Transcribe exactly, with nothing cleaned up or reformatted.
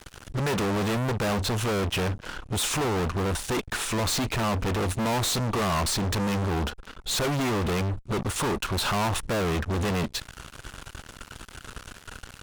The middle, within the belt of verdure, was floored with a thick, flossy carpet of moss and grass intermingled, so yielding that the foot was half buried within it.